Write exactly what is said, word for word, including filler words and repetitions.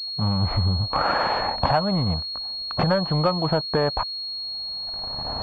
음, 장은희님, 지난 중간고사 때